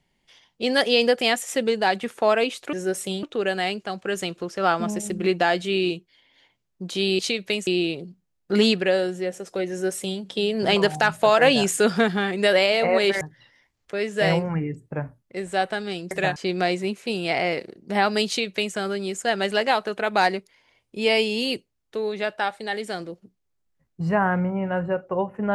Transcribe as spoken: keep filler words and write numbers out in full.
E, na- e ainda tem acessibilidade fora estruturas, assim, estrutura, né? Então, por exemplo, sei lá, uma Hum, acessibilidade de, de, de Libras e essas coisas assim, que ainda tá nossa, é fora verdade. isso. Ainda é um É extra. verdade. Pois É é, um extra. exatamente. Verdade. Mas enfim, é realmente pensando nisso, é mais legal o teu trabalho. E aí, tu já tá finalizando. Já, menina, já tô finalizando.